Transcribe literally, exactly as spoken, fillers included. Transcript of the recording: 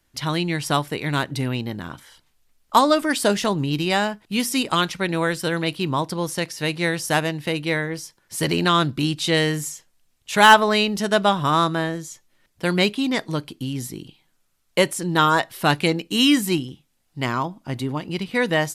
telling yourself that you're not doing enough. All over social media, you see entrepreneurs that are making multiple six figures, seven figures, sitting on beaches, traveling to the Bahamas. They're making it look easy. It's not fucking easy. Now, I do want you to hear this.